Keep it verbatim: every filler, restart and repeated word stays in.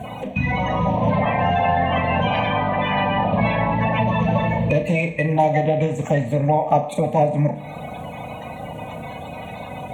أتي إن جدد زخيز الله أبصوت أزمر